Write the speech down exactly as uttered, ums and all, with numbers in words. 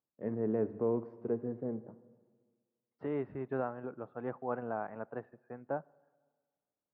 En el Xbox trescientos sesenta. Sí, sí, yo también lo, lo solía jugar en la, en la trescientos sesenta.